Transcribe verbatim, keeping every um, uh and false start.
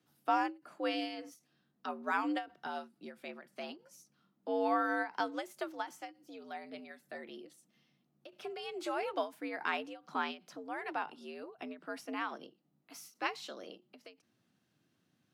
fun quiz, a roundup of your favorite things, or a list of lessons you learned in your thirties. It can be enjoyable for your ideal client to learn about you and your personality, especially if they